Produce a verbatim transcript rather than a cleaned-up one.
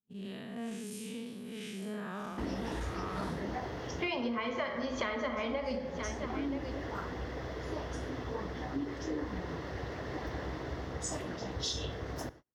对，你还想你想一想，还是那个想一想还是那个